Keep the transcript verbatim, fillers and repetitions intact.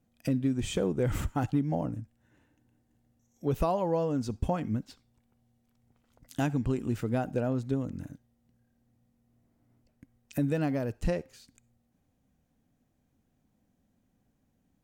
and do the show there Friday morning. With all of Roland's appointments, I completely forgot that I was doing that. And then I got a text